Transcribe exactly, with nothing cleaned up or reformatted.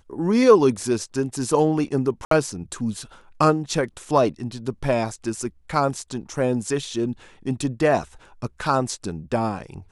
Real existence is only in the present, whose unchecked flight into the past is a constant transition into death, a constant dying.